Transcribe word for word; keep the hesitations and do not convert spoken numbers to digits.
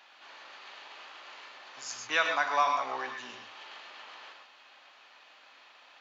Сбер, на главного уйди.